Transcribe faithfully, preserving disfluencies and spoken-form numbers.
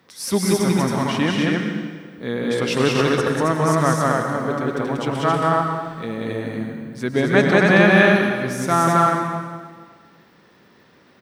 סוג ניצחון מרשים, שאתה שולט את כל המשחק, ואת היתרון שלך, זה באמת עומד ושם